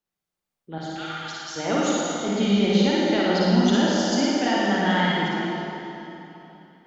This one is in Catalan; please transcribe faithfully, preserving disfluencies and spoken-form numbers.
Les normes de Zeus exigeixen que les muses sempre han d'anar a ell.